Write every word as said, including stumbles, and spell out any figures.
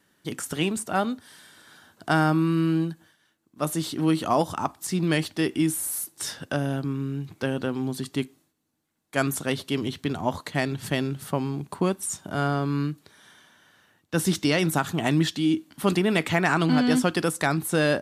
extremst an. Ähm, was ich, wo ich auch abziehen möchte, ist, ähm, da, da muss ich dir ganz recht geben, ich bin auch kein Fan vom Kurz, ähm, dass sich der in Sachen einmischt, die, von denen er keine Ahnung mhm. hat. Er sollte das Ganze